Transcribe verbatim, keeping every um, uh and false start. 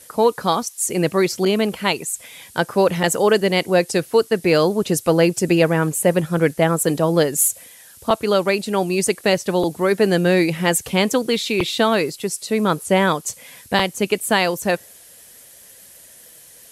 court costs in the Bruce Lehrmann case. A court has ordered the network to foot the bill, which is believed to be around seven hundred thousand dollars. Popular regional music festival Group in the Moo has cancelled this year's shows just two months out. Bad ticket sales have